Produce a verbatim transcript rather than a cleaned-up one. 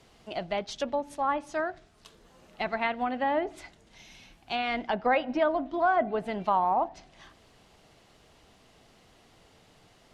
A vegetable slicer. Ever had one of those? And a great deal of blood was involved.